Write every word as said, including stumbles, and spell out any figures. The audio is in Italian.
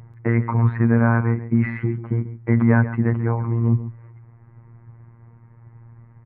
e considerare i siti e gli atti degli uomini.